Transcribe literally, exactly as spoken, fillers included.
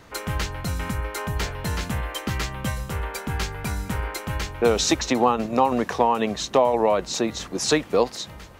There are sixty-one non-reclining style ride seats with seat belts,